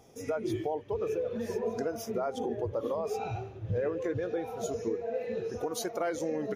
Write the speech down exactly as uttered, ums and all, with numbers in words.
Cidades de polo, todas elas, grandes cidades como Ponta Grossa, é o incremento da infraestrutura. E quando você traz um